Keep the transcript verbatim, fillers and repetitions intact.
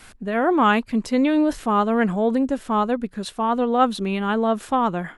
There am I, continuing with Father and holding to Father because Father loves me and I love Father.